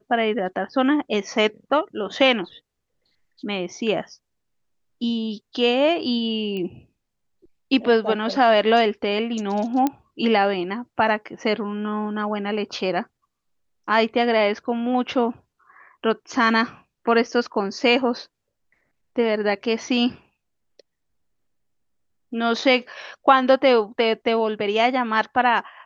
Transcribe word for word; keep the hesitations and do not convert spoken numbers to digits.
para hidratar zonas, excepto los senos, me decías. ¿Y qué? Y, y pues bueno, Exacto. saber lo del té del linojo y la avena para que ser uno- una buena lechera. Ay, te agradezco mucho, Roxana, por estos consejos. De verdad que sí. No sé cuándo te, te, te volvería a llamar para,